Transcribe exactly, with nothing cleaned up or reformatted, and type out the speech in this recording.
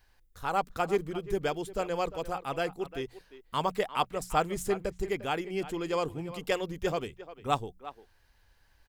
খারাপ কাজের বিরুদ্ধে ব্যবস্থা নেওয়ার কথা আদায় করতে আমাকে আপনার সার্ভিস সেন্টার থেকে গাড়ি নিয়ে চলে যাওয়ার হুমকি কেন দিতে হবে? গ্রাহক